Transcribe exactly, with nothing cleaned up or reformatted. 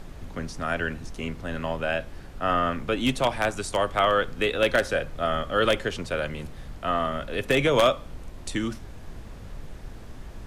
Quinn Snyder and his game plan and all that. Um, but Utah has the star power. They, like I said, uh, or like Christian said, I mean, uh, if they go up two